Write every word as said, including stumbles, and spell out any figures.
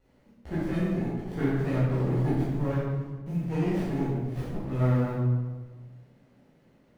pretending, for example, to destroy interesting uh,